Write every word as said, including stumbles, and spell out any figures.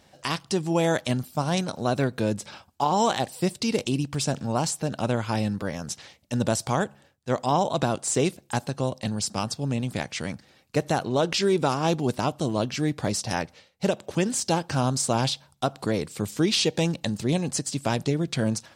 activewear, and fine leather goods, all at fifty to eighty percent less than other high-end brands. And the best part? They're all about safe, ethical, and responsible manufacturing. Get that luxury vibe without the luxury price tag. Hit up quince.com slash upgrade for free shipping and three sixty-five day returns